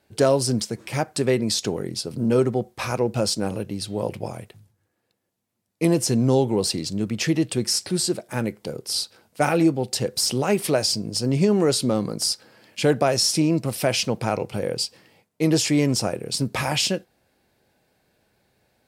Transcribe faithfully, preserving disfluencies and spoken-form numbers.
delves into the captivating stories of notable paddle personalities worldwide. In its inaugural season, you'll be treated to exclusive anecdotes, valuable tips, life lessons, and humorous moments shared by esteemed professional paddle players, industry insiders, and passionate